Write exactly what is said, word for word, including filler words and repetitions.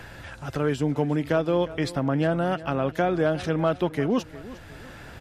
A través de un comunicado esta mañana, al alcalde Ángel Mato, que busca